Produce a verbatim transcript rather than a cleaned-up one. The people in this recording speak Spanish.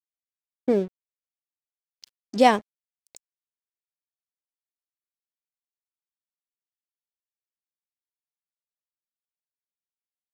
Mm, ya.